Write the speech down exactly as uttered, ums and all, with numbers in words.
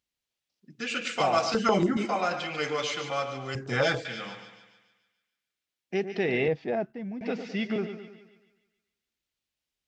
Deixa eu te falar, você já ouviu falar de um negócio chamado E T F, não? E T F, ah, tem muitas siglas.